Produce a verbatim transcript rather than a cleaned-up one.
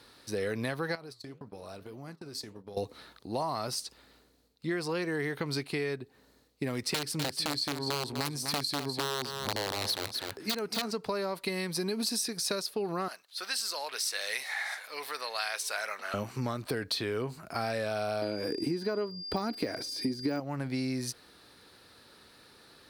there, never got a Super Bowl out of it, went to the Super Bowl, lost. Years later, here comes a kid, you know, he takes them to two Super Bowls, wins two Super Bowls, you know, tons of playoff games, and it was a successful run. So this is all to say, over the last, I don't know, month or two, I uh, he's got a podcast. He's got one of these